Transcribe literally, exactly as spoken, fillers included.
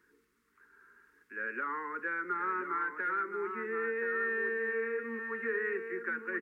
Le lendemain matin mouillé, mouillé sur quatre